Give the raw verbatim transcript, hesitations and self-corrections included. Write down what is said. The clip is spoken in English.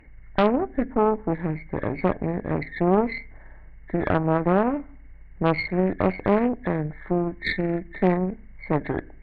Alle people who has the exact name as Jules D. Amada, Leslie S N, and Fu Chi King Cedric.